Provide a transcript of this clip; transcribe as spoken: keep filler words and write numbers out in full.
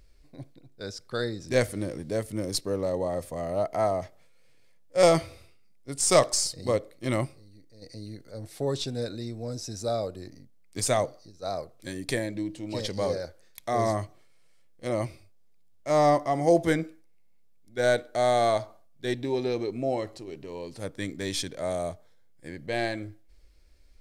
That's crazy. Definitely, definitely spread like wildfire. I, I, uh, it sucks, and but you, you know. And you, and you, unfortunately, once it's out, it, it's out. It's out, and you can't do too much about yeah. it. Uh, you know, uh, I'm hoping that uh, they do a little bit more to it, though. I think they should uh, maybe ban